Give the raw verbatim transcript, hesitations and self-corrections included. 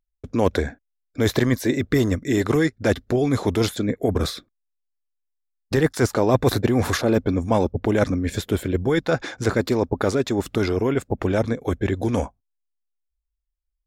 ноты, но и стремится и пением, и игрой дать полный художественный образ. Дирекция «Скала» после триумфа Шаляпина в малопопулярном «Мефистофеле Бойта» захотела показать его в той же роли в популярной опере «Гуно».